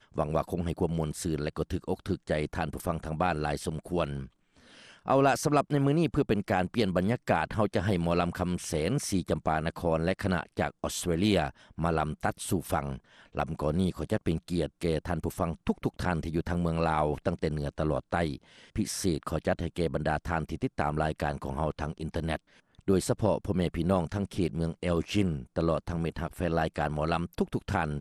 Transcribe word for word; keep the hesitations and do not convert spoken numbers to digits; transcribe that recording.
หวังว่าคงให้ความม่วนซื่นและก็ถึกอกถึกใจท่านผู้ฟังทางบ้านหลายสมควรเอาละสำหรับในมื้อนี้เพื่อเป็นการเปลี่ยนบรรยากาศเฮาจะให้หมอลำคำแสนศรีจำปานครและคณะจากออสเตรเลียมาลำตัดสู่ฟังลำก่อนนี้ขอจัดเป็นเกียรติแก่ท่านผู้ฟังทุกๆท่านที่อยู่ทางเมืองลาวตั้งแต่เหนือตลอดใต้พิเศษขอจัดให้แก่บรรดาท่านที่ติดตามรายการของเฮาทางอินเทอร์เน็ตโดยเฉพาะพ่อแม่พี่น้องทั้งเขตเมืองเอลจินตลอดทั้งเม็ดฮักแฟนรายการหมอลำทุกๆท่าน